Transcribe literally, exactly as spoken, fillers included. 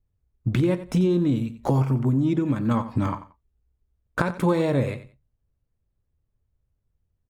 Byek tye ni koto bunyido manok nok. Ka twere